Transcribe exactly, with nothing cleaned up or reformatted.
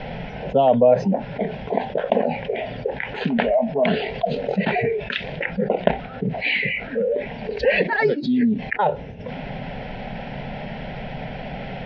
Sawa basi. Hapa. Chini. Ah.